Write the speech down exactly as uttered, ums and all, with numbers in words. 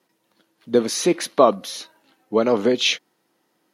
There were six pubs, one of which